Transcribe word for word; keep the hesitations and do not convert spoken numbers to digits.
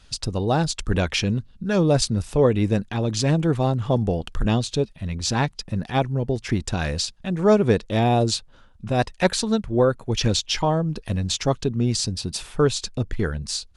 As to the last production, no less an authority than Alexander von Humboldt pronounced it an exact and admirable treatise, and wrote of it as that excellent work which has charmed and instructed me since its first appearance.